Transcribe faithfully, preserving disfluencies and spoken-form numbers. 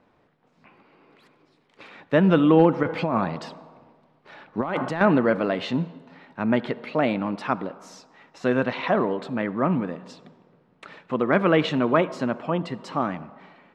Then the Lord replied, "Write down the revelation and make it plain on tablets, so that a herald may run with it. For the revelation awaits an appointed time,